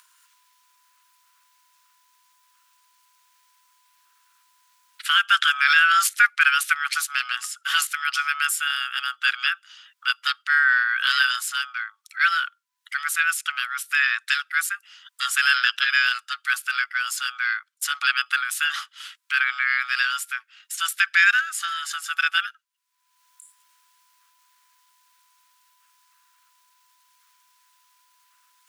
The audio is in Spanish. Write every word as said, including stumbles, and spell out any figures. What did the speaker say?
Fíjate que no la he visto, pero he visto muchos memes. He visto muchos memes en internet de tipo ella diciendo, oye, ¿cómo sabes que me gusta tal cosa? No se le le quiere del tipo este loco diciendo, simplemente lo sé, pero no, no la he visto. ¿Sos de piedra? ¿Sos de trata?